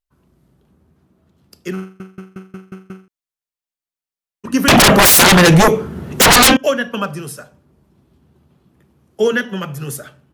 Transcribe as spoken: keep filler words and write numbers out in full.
Qui fait pas ça, mais honnêtement, m'a dit nous ça. Honnêtement, m'a dit nous ça.